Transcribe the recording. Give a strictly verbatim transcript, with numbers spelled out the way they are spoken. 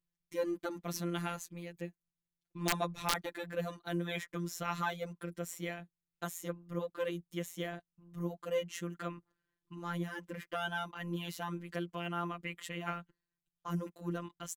अत्यन्तं प्रसन्नः अस्मि यत् मम भाटकगृहम् अन्वेष्टुं साहाय्यं कृतस्य अस्य ब्रोकर् इत्यस्य ब्रोकरेज् शुल्कं मया दृष्टानाम् अन्येषां विकल्पानाम् अपेक्षया अनुकूलम् अस्ति।